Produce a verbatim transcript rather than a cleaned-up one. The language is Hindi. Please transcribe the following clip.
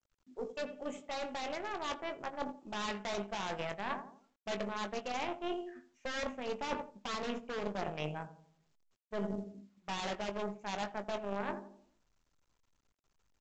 उसके कुछ टाइम पहले ना वहाँ पे मतलब बाढ़ टाइप का आ गया था, बट वहाँ पे क्या है कि सोर्स नहीं था पानी स्टोर करने का। जब बाढ़ का वो सारा खत्म हुआ